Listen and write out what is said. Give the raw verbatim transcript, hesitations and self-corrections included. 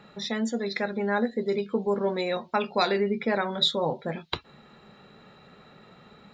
scienza del cardinale Federico Borromeo, al quale dedicherà una sua opera.